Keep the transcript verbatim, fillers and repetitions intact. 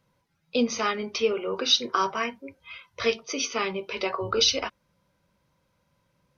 In seinen theologischen Arbeiten prägt sich seine pädagogische